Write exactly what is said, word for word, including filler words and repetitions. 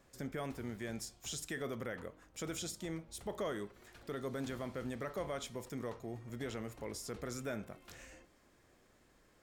piątym, więc wszystkiego dobrego. Przede wszystkim spokoju, którego będzie wam pewnie brakować, bo w tym roku wybierzemy w Polsce prezydenta.